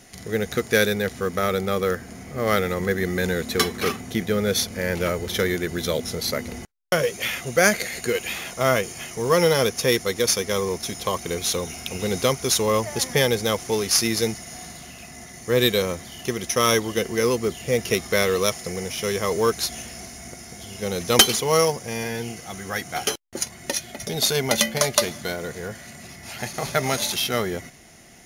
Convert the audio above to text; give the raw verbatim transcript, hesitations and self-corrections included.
We're going to cook that in there for about another, oh, I don't know, maybe a minute or two. We'll cook, keep doing this, and uh, we'll show you the results in a second. Alright, we're back. Good. Alright, we're running out of tape. I guess I got a little too talkative, so I'm going to dump this oil. This pan is now fully seasoned, ready to give it a try. We're going, we got a little bit of pancake batter left. I'm going to show you how it works. I'm going to dump this oil, and I'll be right back. I didn't save much pancake batter here. I don't have much to show you.